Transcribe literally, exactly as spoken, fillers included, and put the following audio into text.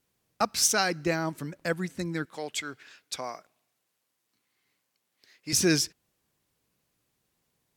upside down from everything their culture taught. He says,